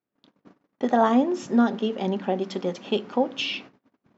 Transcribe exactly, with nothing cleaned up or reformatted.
did the Lions not give any credit to their head coach